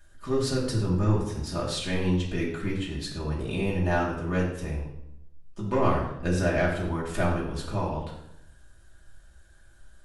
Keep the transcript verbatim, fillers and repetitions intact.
Close up to them both and saw strange big creatures going in and out of the red thing. The barn, as I afterward found it was called.